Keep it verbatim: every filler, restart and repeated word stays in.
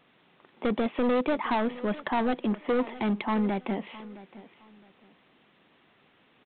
The desolated house was covered in filth and torn letters.